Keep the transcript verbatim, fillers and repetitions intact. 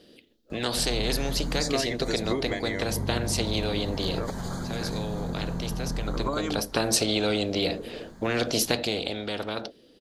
No sé, es música que siento que no te encuentras tan seguido hoy en día, ¿sabes? O artistas que no te encuentras tan seguido hoy en día. Un artista que en verdad